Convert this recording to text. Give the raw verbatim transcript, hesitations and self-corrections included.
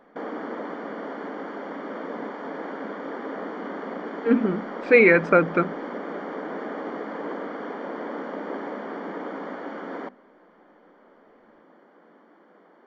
Ujú. Sí, exacto.